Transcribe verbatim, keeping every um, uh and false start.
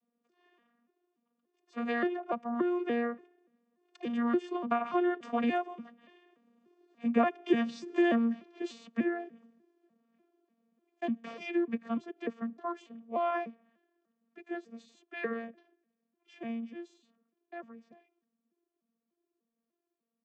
So there you got the room there. In Jerusalem, about one hundred twenty of them. And God gives them His Spirit. And Peter becomes a different person. Why? Because the Spirit changes everything.